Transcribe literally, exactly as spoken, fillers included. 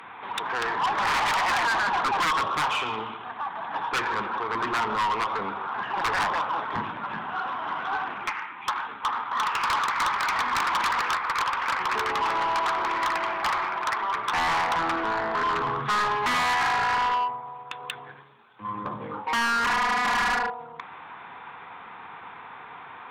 Okay. It's not a fashion statement for the Milan or nothing.